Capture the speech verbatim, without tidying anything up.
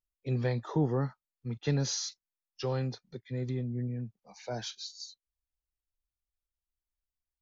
In Vancouver, McInnes joined the Canadian Union of Fascists.